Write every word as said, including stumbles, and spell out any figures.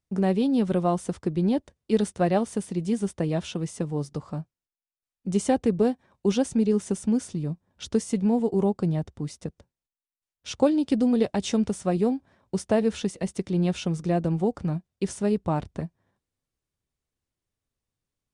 мгновение врывался в кабинет и растворялся среди застоявшегося воздуха. Десятый Б уже смирился с мыслью, что с седьмого урока не отпустят. Школьники думали о чем-то своем, уставившись остекленевшим взглядом в окна и в свои парты.